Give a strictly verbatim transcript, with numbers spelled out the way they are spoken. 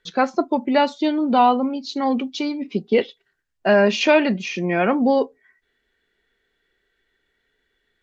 Aslında popülasyonun dağılımı için oldukça iyi bir fikir. Ee, şöyle düşünüyorum. Bu